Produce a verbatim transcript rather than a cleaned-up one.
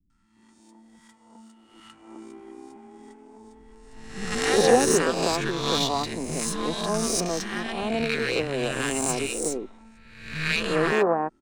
The Desert of Rockies of Washington is home to the most contaminated area in the United States. Radioactive